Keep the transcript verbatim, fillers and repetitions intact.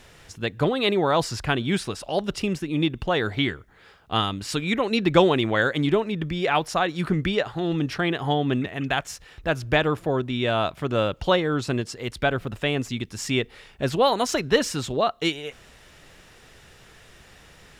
So that going anywhere else is kind of useless. All the teams that you need to play are here. Um, so you don't need to go anywhere, and you don't need to be outside. You can be at home and train at home, and, and that's that's better for the uh, for the players, and it's it's better for the fans. So you get to see it as well. And I'll say this as well. It,